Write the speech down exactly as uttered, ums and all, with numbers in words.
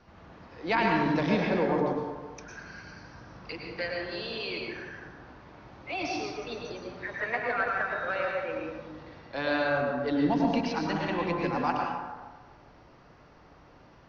يعني التغيير حلو برضه. التغيير ماشي يا سيدي، هستناك لما تحب تغير تاني. آه المافن كيكس عندنا حلوه جدا، ابعتلك.